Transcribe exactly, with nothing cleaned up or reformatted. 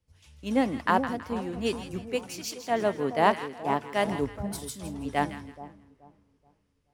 이는 아파트 유닛 육백칠십 달러보다 약간 높은 수준입니다.